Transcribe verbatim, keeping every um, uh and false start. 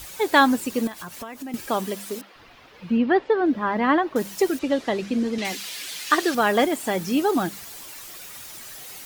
താമസിക്കുന്ന അപ്പാർട്ട്മെന്റ് കോംപ്ലക്സിൽ ദിവസവും ധാരാളം കൊച്ചുകുട്ടികൾ കളിക്കുന്നതിനാൽ അത് വളരെ സജീവമാണ്.